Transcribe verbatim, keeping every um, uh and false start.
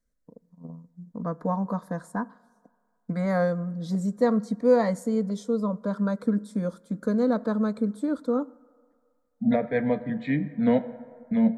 on va pouvoir encore faire ça. Mais euh, j'hésitais un petit peu à essayer des choses en permaculture. Tu connais la permaculture, toi? La permaculture? Non, non.